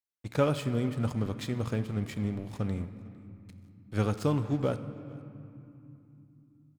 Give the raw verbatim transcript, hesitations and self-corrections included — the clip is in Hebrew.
עיקר השינויים שאנחנו מבקשים בחיים שלנו הם שינויים רוחניים. ורצון הוא, בע...